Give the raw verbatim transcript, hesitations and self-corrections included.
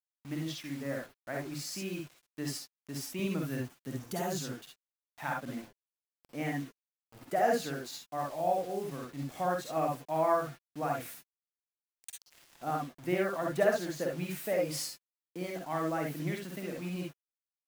ministry there, right? We see this, this theme of the, the desert happening. And deserts are all over in parts of our life. Um, there are deserts that we face in our life. And here's the thing that we need